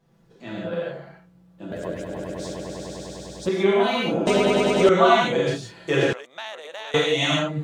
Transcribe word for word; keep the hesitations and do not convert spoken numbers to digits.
in there. In there. So your language, your language is